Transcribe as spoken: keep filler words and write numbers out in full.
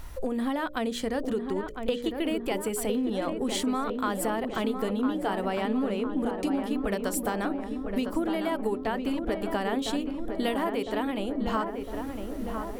उन्हाळा आणि शरद ऋतूत एकीकडे त्याचे सैन्य उष्मा, आजार आणि गनिमी कारवायांमुळे मृत्युमुखी पडत असताना विखुरलेल्या गोटातील प्रतिकारांशी लढा देत राहणे भाग